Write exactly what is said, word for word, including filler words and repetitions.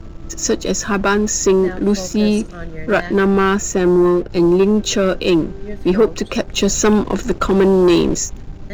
such as Harbans Singh, Lucy Ratnama Samuel, and Ling Che Eng. We hope to capture some of the common names.